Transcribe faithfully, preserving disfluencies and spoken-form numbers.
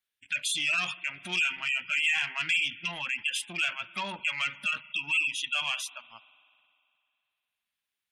siia rohkem tulema ja ka jääma neid noori, kes tulevad kaugemalt Tartu võlusid avastama.